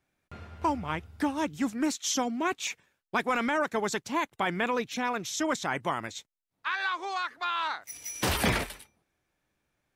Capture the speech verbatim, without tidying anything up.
Oh my God, you've missed so much! Like when America was attacked by mentally challenged suicide bombers. Allahu Akbar!